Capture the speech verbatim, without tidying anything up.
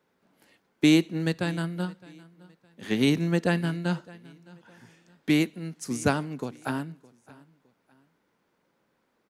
Beten miteinander, reden miteinander, beten zusammen Gott an.